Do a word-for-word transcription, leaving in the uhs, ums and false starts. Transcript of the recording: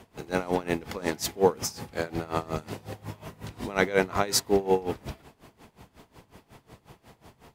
and then I went into playing sports. And uh, when I got into high school,